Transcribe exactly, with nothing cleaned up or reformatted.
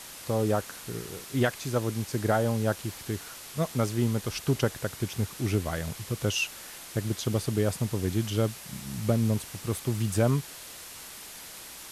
to, jak, jak ci zawodnicy grają, jakich tych, no nazwijmy to, sztuczek taktycznych używają. I to też jakby trzeba sobie jasno powiedzieć, że będąc po prostu widzem,